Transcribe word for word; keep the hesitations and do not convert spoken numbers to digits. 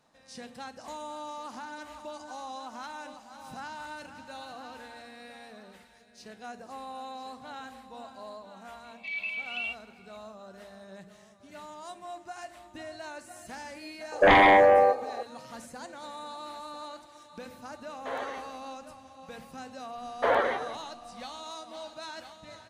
چقدر آهن با آهن فرق داره، چقدر آهن با آهن فرق داره. یا مبدل السیئات بالحسنات به فدات به فدات، یا مبدل